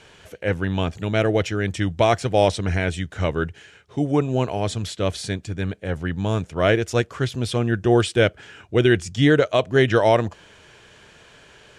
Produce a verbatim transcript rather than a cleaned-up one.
every month. No matter what you're into, Box of Awesome has you covered. Who wouldn't want awesome stuff sent to them every month, right? It's like Christmas on your doorstep. Whether it's gear to upgrade your autumn